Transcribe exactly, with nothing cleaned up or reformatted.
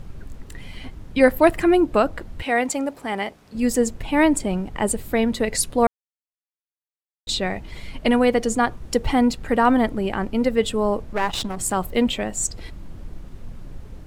Your forthcoming book, Parenting the Planet, uses parenting as a frame to explore nature in a way that does not depend predominantly on individual, rational self-interest,